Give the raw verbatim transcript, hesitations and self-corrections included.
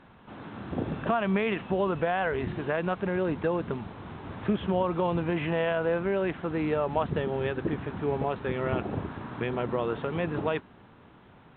kind of made it for the batteries because I had nothing to really do with them. Too small to go in the Visionaire. They're really for the uh, Mustang when we had the P fifty-one Mustang around, me and my brother. So I made this light